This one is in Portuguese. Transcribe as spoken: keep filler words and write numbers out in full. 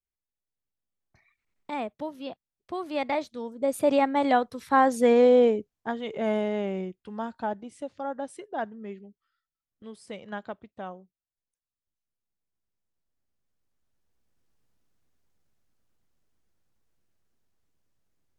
É, por via, por via das dúvidas, seria melhor tu fazer, a gen- é, tu marcar de ser fora da cidade mesmo, no, cen- na capital.